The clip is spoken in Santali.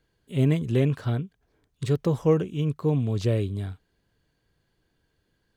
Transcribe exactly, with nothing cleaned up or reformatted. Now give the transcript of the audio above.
ᱮᱱᱮᱡ ᱞᱮᱱ ᱠᱷᱟᱱ ᱡᱚᱛᱚ ᱦᱚᱲ ᱤᱧ ᱠᱚ ᱢᱚᱡᱟᱭᱤᱧᱟ ᱾